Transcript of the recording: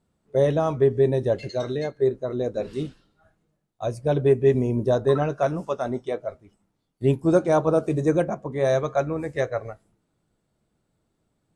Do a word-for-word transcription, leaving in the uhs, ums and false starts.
पहला बेबे ने जट कर लिया, फिर कर लिया दर्जी। अजकल बेबे मीमजादे नाल कल नूं पता नहीं क्या करती। रिंकू का क्या पता तीन जगह टप के आया वा, कल नूं उन्हें क्या करना।